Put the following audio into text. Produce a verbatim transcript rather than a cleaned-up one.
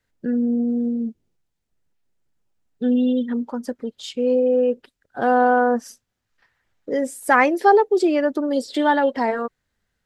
हम्म, हम्म, हम कौन सा पूछे? साइंस वाला पूछे, ये तो तुम हिस्ट्री वाला उठाए हो।